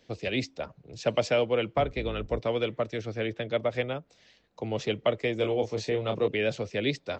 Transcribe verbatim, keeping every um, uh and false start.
socialista. Se ha paseado por el parque con el portavoz del Partido Socialista en Cartagena como si el parque, desde luego, fuese una propiedad socialista.